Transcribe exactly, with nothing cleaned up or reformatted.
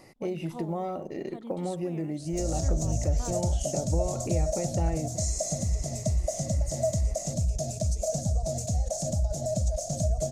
Et justement, euh, comme on vient de le dire, la communication d'abord et après ça, euh,